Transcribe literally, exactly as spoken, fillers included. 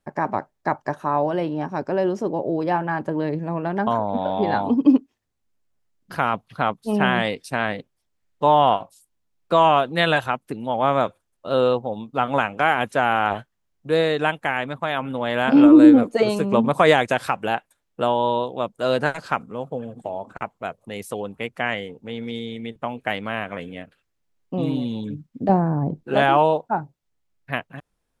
กับกับกับกับเขาอะไรอย่างเงี้ยค่ะก็เลยรู้สึกว่าโอ้ยาวนานจังเลยเราแล้วนั่งอ๋อ ฟังจบทีหลัง ครับครับอืใช่มใช่ก็ก็เนี่ยแหละครับถึงบอกว่าแบบเออผมหลังๆก็อาจจะด้วยร่างกายไม่ค่อยอำนวยแล้วอืมเราเลยแบบจริงรู้สึกเราไม่ค่อยอยากจะขับแล้วเราแบบเออถ้าขับเราคงขอขับแบบในโซนใกล้ๆไม่มีไม่ต้องไกลมากอะไรเงี้ยอืมอืมได้แล้วที่แล้วค่ะ ฮะ